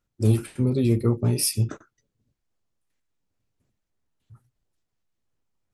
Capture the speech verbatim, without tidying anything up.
Desde o primeiro dia que eu conheci.